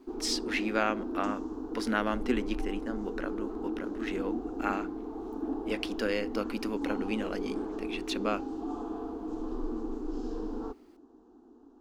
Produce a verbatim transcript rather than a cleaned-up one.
užívám a poznávám ty lidi, kteří tam opravdu, opravdu žijou a jaký to je, to takový to opravdový naladění. Takže třeba